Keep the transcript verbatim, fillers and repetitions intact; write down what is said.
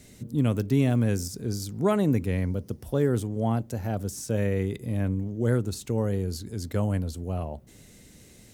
you know, the D M is is running the game, but the players want to have a say in where the story is, is going as well.